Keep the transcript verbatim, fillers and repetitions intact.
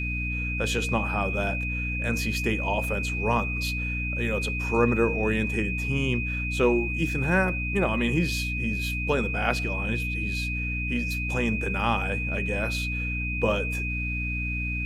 That's just not how that N C State offense runs. You know, it's a perimeter-orientated team. So Ethan Happ, you know, I mean, he's he's playing the basket line. He's he's, he's playing deny, I guess. But